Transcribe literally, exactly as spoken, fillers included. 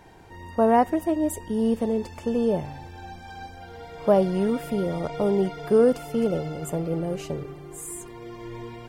where everything is even and clear, where you feel only good feelings and emotions.